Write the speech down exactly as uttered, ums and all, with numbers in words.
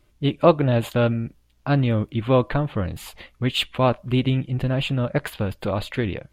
It organized the annual Evoke Conference, which brought leading international experts to Australia.